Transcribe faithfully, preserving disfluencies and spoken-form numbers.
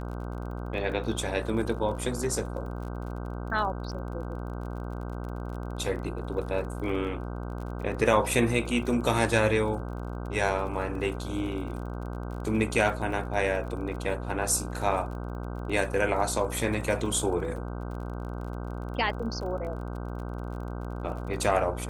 मैं अगर तू चाहे तो मैं तेरे को ऑप्शंस दे सकता हूँ। हाँ, ऑप्शन दे दो। चल ठीक है, तू बता। हम्म, तेरा ऑप्शन है कि तुम कहाँ जा रहे हो, या मान ले कि तुमने क्या खाना खाया, तुमने क्या खाना सीखा, या तेरा लास्ट ऑप्शन है क्या तुम सो रहे हो। क्या तुम सो रहे हो? हाँ, ये चार ऑप्शन।